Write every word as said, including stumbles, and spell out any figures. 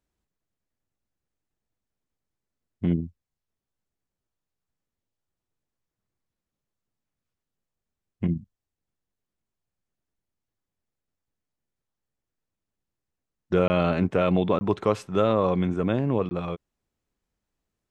مم. مم. ده انت موضوع البودكاست ده من زمان ولا؟